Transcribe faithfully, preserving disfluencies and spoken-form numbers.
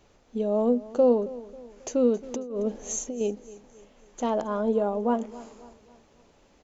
Your go to do sit 加了 on your one